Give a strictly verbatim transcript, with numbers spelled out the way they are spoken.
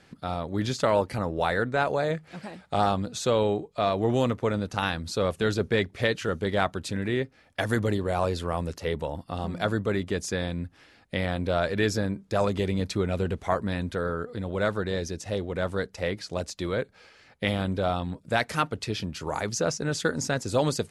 Uh, we just are all kind of wired that way. Okay. Um, so uh, we're willing to put in the time. So if there's a big pitch or a big opportunity, everybody rallies around the table. Um, mm-hmm. Everybody gets in, and uh, it isn't delegating it to another department or you know whatever it is. It's, hey, whatever it takes, let's do it. And um, that competition drives us in a certain sense. It's almost if